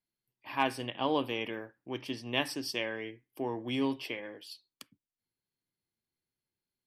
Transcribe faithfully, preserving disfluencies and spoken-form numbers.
has an elevator which is necessary for wheelchairs.